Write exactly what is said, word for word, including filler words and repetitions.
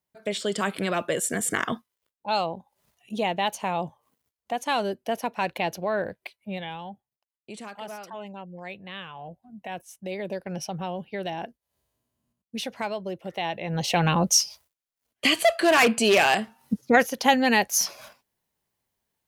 officially talking about business now. Oh, yeah, that's how that's how the, that's how podcasts work, you know. You talk Us about telling them right now. That's there they're going to somehow hear that. We should probably put that in the show notes. That's a good idea. It starts at ten minutes.